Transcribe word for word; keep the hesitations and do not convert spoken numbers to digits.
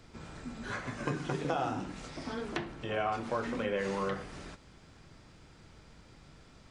yeah. yeah, unfortunately they were